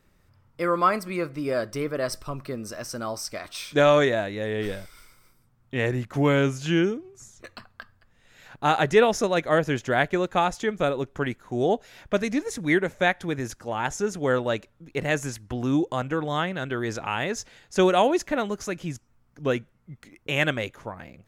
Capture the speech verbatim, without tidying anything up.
It reminds me of the uh, David S. Pumpkins S N L sketch. Oh, yeah, yeah, yeah, yeah. Any questions? uh, I did also like Arthur's Dracula costume. Thought it looked pretty cool. But they do this weird effect with his glasses where, like, it has this blue underline under his eyes. So it always kind of looks like he's, like, anime crying.